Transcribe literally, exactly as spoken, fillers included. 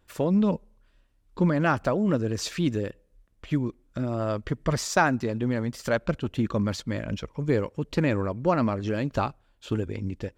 fondo come è nata una delle sfide più, uh, più pressanti nel duemilaventitré per tutti i e-commerce manager, ovvero ottenere una buona marginalità sulle vendite.